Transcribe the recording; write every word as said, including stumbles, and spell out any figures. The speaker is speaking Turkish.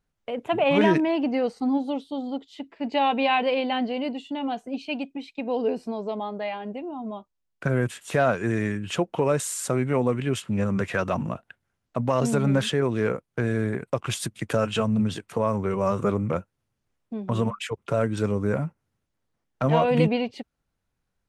E, tabii Böyle eğlenmeye gidiyorsun. Huzursuzluk çıkacağı bir yerde eğleneceğini düşünemezsin. İşe gitmiş gibi oluyorsun o zaman da yani, değil mi ama? evet ya, e, çok kolay samimi olabiliyorsun yanındaki adamla. Hı Bazılarında hı. şey oluyor, e, akustik gitar, canlı müzik falan oluyor bazılarında. Hı O zaman hı. çok daha güzel oluyor. Ya Ama bir öyle biri çık.